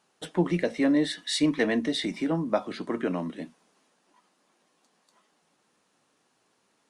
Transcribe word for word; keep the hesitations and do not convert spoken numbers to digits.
Las publicaciones simplemente se hicieron bajo su propio nombre.